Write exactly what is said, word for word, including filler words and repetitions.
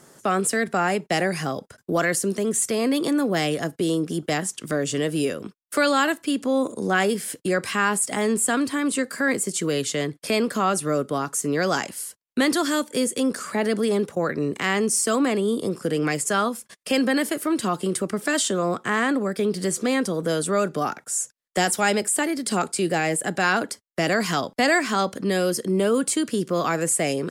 Sponsored by BetterHelp. What are some things standing in the way of being the best version of you? For a lot of people, life, your past, and sometimes your current situation can cause roadblocks in your life. Mental health is incredibly important, and so many, including myself, can benefit from talking to a professional and working to dismantle those roadblocks. That's why I'm excited to talk to you guys about BetterHelp. BetterHelp knows no two people are the same,